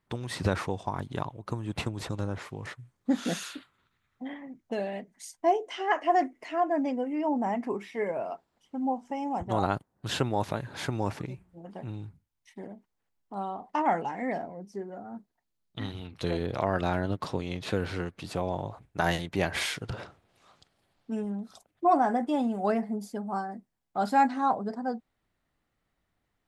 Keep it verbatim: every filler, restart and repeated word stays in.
东西在说话一样，我根本就听不清他在说什么。对，哎，他他的他的那个御用男主是是墨菲吗？叫诺兰是墨菲，是墨菲。对对，嗯是呃爱尔兰人，我记得。嗯，对，对，爱尔兰人的口音确实是比较难以辨识的。嗯，诺兰的电影我也很喜欢。呃，虽然他我觉得他的